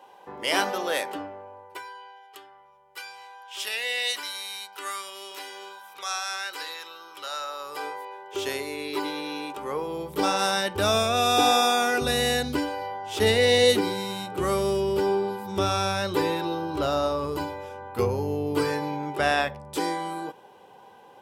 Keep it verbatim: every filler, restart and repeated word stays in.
Mandolin. Shady Grove, my little love. Shady Grove, my darling. Shady Grove, my little love. Going back to